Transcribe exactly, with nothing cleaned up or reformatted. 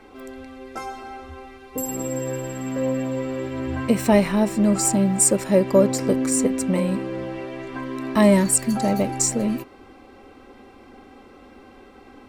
If I have no sense of how God looks at me, I ask Him directly.